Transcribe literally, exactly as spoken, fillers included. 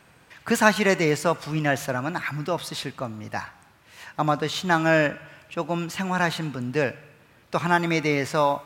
그 사실에 대해서 부인할 사람은 아무도 없으실 겁니다. 아마도 신앙을 조금 생활하신 분들, 또 하나님에 대해서